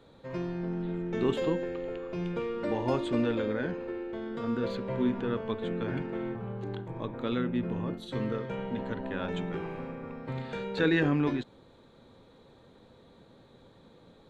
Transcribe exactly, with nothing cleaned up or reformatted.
दोस्तों बहुत सुंदर लग रहा है, अंदर से पूरी तरह पक चुका है और कलर भी बहुत सुंदर निखर के आ चुका है। चलिए हम लोग